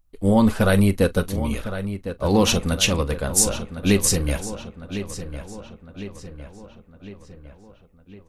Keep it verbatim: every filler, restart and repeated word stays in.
Он хранит этот мир. Ложь от начала до конца. Лицемер. Лицемер. Лицемер. Лицемер.